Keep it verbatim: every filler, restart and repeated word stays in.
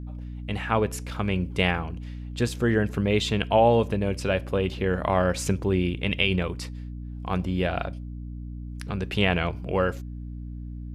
and how it's coming down. Just for your information, all of the notes that I've played here are simply an A note on the uh, on the piano, or